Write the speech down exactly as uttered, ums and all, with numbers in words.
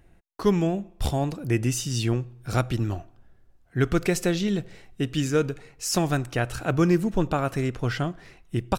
Comment prendre des décisions rapidement? Le podcast Agile, épisode cent vingt-quatre. Abonnez-vous pour ne pas rater les prochains et partagez